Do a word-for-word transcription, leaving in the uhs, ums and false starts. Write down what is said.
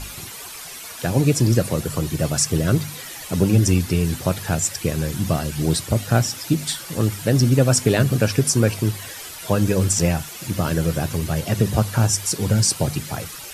Darum geht es in dieser Folge von Wieder was gelernt. Abonnieren Sie den Podcast gerne überall, wo es Podcasts gibt. Und wenn Sie Wieder was gelernt unterstützen möchten, freuen wir uns sehr über eine Bewertung bei Apple Podcasts oder Spotify.